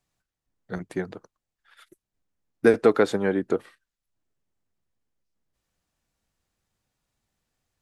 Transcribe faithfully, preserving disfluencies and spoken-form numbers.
Entiendo. Le toca, señorito.